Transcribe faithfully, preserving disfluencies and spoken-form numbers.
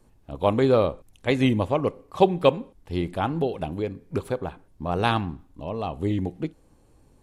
Còn bây giờ cái gì mà pháp luật không cấm thì cán bộ đảng viên được phép làm, mà làm nó là vì mục đích